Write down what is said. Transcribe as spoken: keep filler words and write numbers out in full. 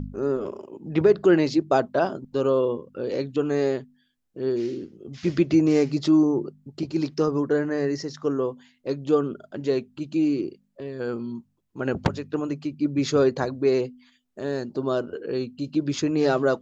Divide করে নিয়েছি পার্টটা। ধরো একজনে পিপিটি নিয়ে কিছু কি কি লিখতে হবে ওটা নিয়ে রিসার্চ করলো, একজন যে কি কি মানে প্রজেক্টের মধ্যে কি কি বিষয় থাকবে, তোমার কি কি বিষয় নিয়ে আমরা